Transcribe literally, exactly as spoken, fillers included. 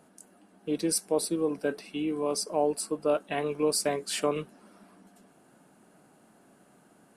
It is possible that he was also the Anglo-Saxon